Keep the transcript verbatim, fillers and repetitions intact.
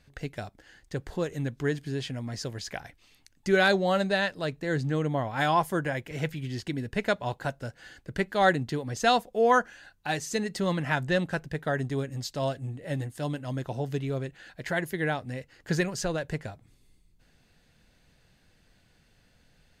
pickup to put in the bridge position of my Silver Sky. Dude, I wanted that like there's no tomorrow. I offered, like, if you could just give me the pickup, I'll cut the, the pick guard and do it myself, or I send it to them and have them cut the pick guard and do it, install it, and, and then film it, and I'll make a whole video of it. I tried to figure it out, and they because they don't sell that pickup.